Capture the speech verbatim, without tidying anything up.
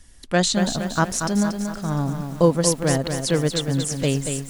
Expression of obstinate calm overspread Sir Richmond's face.